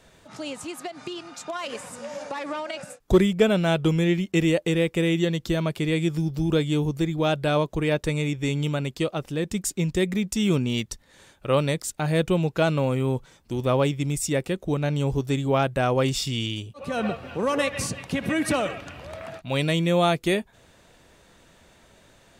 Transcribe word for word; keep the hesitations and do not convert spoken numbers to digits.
Please, he's been beaten twice by Ronix. Kuringana na ndumiriri iria irekereirio ni kiama kiria githuthuragia uhuthiri wa dawa kuri ateng'eri thi ng'ima nikio Athletics Integrity Unit. Ronix ahetwo mukana uyu thutha wa ithimi ciake kuonania uhuthiri wa dawa ici. Ronix Kipruto. Mwena-ini wake